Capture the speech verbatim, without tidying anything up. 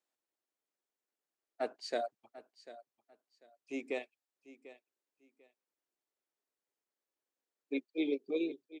अच्छा, अच्छा, अच्छा, ठीक है, ठीक है, ठीक है। बिल्कुल, बिल्कुल।